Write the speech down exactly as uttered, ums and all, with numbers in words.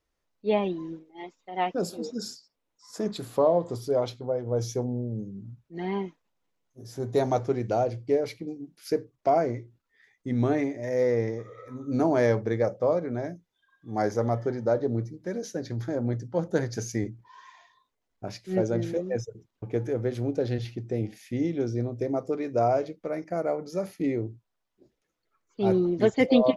E aí, né? Será É, se que, você sente falta, você acha que vai, vai ser um. né? Você tem a maturidade, porque acho que ser pai e mãe é, não é obrigatório, né? Mas a maturidade é muito interessante, é muito importante, assim. Acho que faz a Uhum, diferença, porque eu te- eu vejo muita gente que tem filhos e não tem maturidade para encarar o desafio. A- sim, você tem que